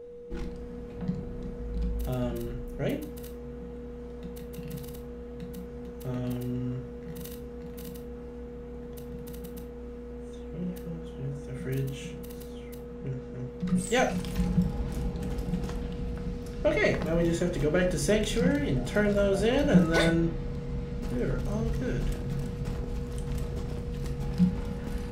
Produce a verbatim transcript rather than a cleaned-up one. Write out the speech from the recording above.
Um, right? Um, the fridge. Mm-hmm. Yeah. Okay, now we just have to go back to Sanctuary and turn those in, and then we're all good.